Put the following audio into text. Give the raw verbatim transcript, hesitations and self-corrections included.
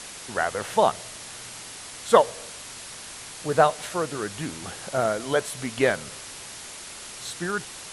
rather fun. So, without further ado, uh, let's begin. Spirit,